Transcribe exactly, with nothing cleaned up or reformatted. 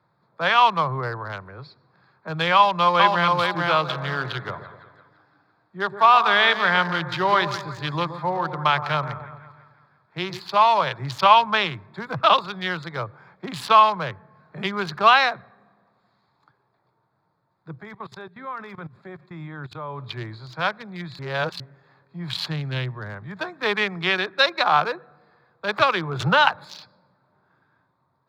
They all know who Abraham is, and they all know Abraham two thousand years ago. Your father Abraham rejoiced as he looked forward to my coming. He saw it. He saw me two thousand years ago. He saw me, and he was glad. The people said, you aren't even fifty years old, Jesus. How can you say, yes, you've seen Abraham? You think they didn't get it? They got it. They thought he was nuts.